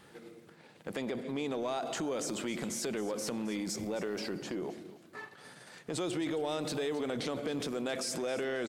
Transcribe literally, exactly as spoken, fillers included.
I think it mean a lot to us as we consider what some of these letters are to. And so as we go on today, we're going to jump into the next letter.